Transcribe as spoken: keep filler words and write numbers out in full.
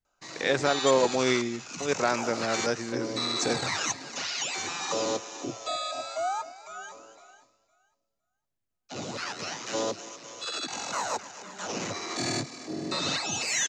Es algo muy, muy random, la verdad, si te soy sincero.